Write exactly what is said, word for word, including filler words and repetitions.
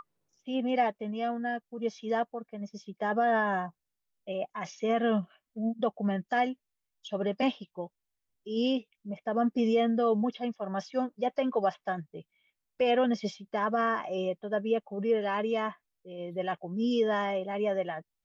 Sí, mira, tenía una curiosidad porque necesitaba eh, hacer un documental sobre México y me estaban pidiendo mucha información. Ya tengo bastante, pero necesitaba eh, todavía cubrir el área eh, de la comida, el área de la